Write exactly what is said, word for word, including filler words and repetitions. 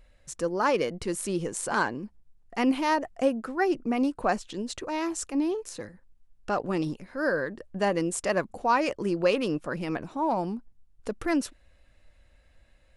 was delighted to see his son, and had a great many questions to ask and answer. But when he heard that instead of quietly waiting for him at home, the prince